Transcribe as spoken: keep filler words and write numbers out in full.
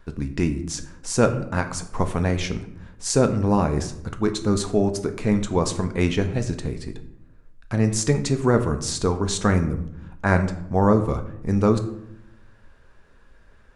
deeds, certain acts of profanation, certain lies at which those hordes that came to us from Asia hesitated. An instinctive reverence still restrained them, and, moreover, in those